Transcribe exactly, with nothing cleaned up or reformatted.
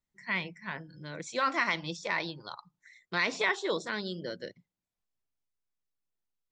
看一看的呢，希望它还没下映了。马来西亚是有上映的，对。